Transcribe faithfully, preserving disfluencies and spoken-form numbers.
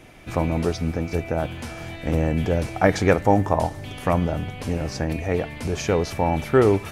phone numbers and things like that. And uh, I actually got a phone call from them, you know, saying, hey, this show has fallen through.